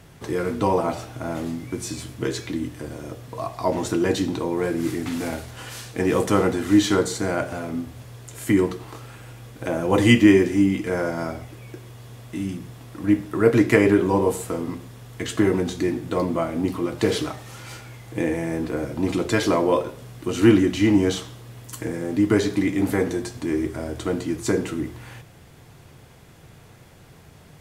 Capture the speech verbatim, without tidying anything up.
Eric Dollard, um, which is basically uh, almost a legend already in uh, in the alternative research uh, um, field. Uh, what he did, he uh, he re replicated a lot of um, experiments did, done by Nikola Tesla, and uh, Nikola Tesla was, was really a genius, and he basically invented the uh, twentieth century.